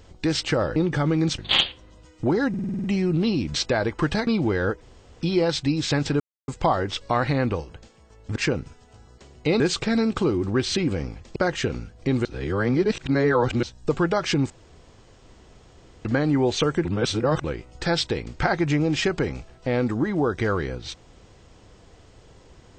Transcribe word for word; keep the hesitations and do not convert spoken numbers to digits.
Discharge. Incoming inspection. Where do you need static protection? Anywhere E S D-sensitive parts are handled. And this can include receiving, inspection, inventorying it, the production, manual circuit assembly, testing, packaging and shipping, and rework areas.